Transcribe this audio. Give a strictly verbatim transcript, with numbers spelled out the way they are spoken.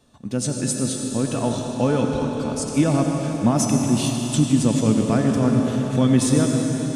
Und deshalb ist das heute auch euer Podcast. Ihr habt maßgeblich zu dieser Folge beigetragen. Ich freue mich sehr,